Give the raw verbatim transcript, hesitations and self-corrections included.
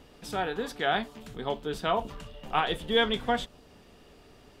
Side of this guy. We hope this helped. Uh, if you do have any questions,